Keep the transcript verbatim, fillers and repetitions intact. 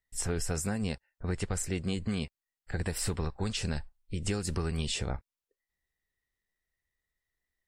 свое сознание в эти последние дни, когда все было кончено и делать было нечего.